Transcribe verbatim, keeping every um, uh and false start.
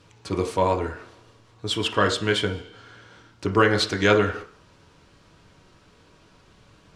to the Father. This was Christ's mission, to bring us together.